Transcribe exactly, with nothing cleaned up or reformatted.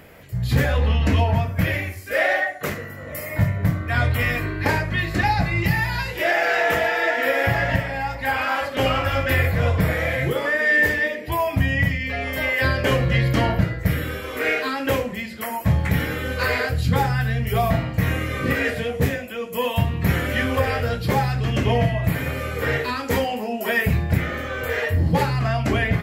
Tell the Lord fix it. Now get happy, shout it, yeah, yeah, yeah. God's gonna make a way. Wait for me. I know He's gonna do it. I know He's gonna do it. I tried Him, y'all. He's dependable. You ought to try the Lord. I'm gonna wait while I'm waiting.